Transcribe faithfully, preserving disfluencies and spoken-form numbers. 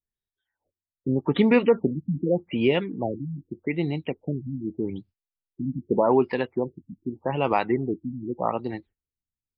النيكوتين بيفضل في الجسم تلات أيام، بعدين بتبتدي إن أنت تكون فيه تاني. ممكن تبقى أول تلات أيام في التمثيل سهلة، بعدين بتيجي عليك أعراض الانسحاب.